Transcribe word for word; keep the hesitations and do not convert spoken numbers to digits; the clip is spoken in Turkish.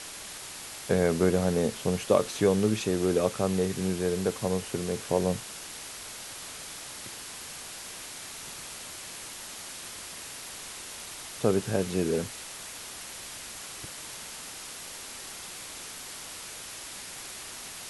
Ee, böyle hani sonuçta aksiyonlu bir şey, böyle akan nehrin üzerinde kano sürmek falan. Tabii tercih ederim.